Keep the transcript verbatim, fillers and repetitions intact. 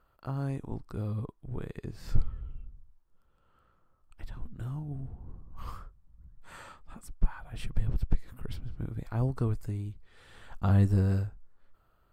I will go with, I don't know. That's bad. I should be able to pick a Christmas movie. I will go with the either